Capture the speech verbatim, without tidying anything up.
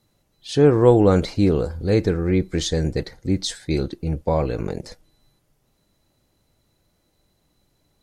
Sir Rowland Hill later represented Lichfield in Parliament.